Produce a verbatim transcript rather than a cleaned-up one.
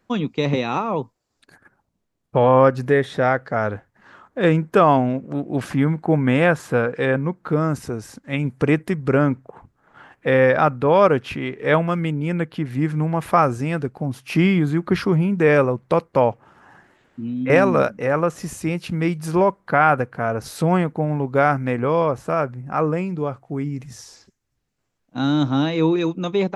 sonho que é real? Pode deixar, cara. É, então, o, o filme começa é, no Kansas, em preto e branco. É, a Dorothy é uma menina que vive numa fazenda com os tios e o cachorrinho dela, o Totó. Ela, Hum, ela se sente meio deslocada, cara. Sonha com um lugar melhor, sabe? Além do arco-íris. aham, eu, eu, na verdade.